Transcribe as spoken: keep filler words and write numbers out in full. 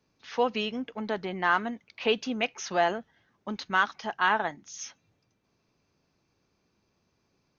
vorwiegend unter den Namen Katie Maxwell und Marthe Arens.